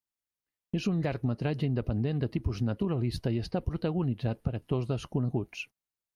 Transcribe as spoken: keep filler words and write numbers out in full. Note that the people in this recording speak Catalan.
És un llargmetratge independent de tipus naturalista i està protagonitzat per actors desconeguts.